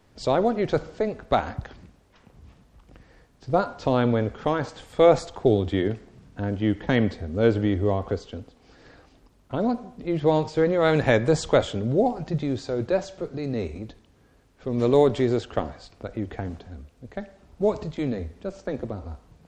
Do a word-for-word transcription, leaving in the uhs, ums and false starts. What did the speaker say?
So I want you to think back to that time when Christ first called you and you came to him, those of you who are Christians. I want you to answer in your own head this question: what did you so desperately need from the Lord Jesus Christ that you came to him? Okay? What did you need? Just think about that.